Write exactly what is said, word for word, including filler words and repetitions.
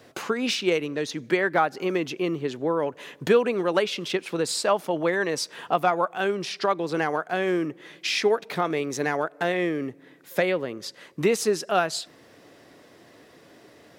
appreciating those who bear God's image in his world, building relationships with a self-awareness of our own struggles and our own shortcomings and our own failings. This is us